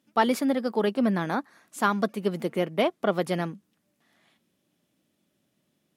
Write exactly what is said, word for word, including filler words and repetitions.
പലിശ നിരക്ക് കുറയ്ക്കുമെന്നാണ് സാമ്പത്തിക വിദഗ്ധരുടെ പ്രവചനം.